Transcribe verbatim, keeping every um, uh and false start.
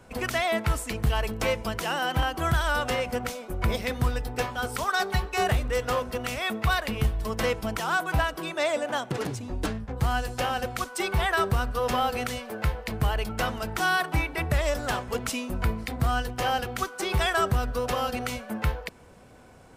देखते तुसी करके पंजाना गुणा वेखदे यह मुल्क दा सोहना चंगे रहिंदे लोग ने पर इत्थों ते पंजाब दा की मेल ना पुछी हाल चाल पुछी कहना भागो बाग ने पर कम कार दी डिटेल ना पुछी हाल चाल पुछी कहना भागो बाग ने।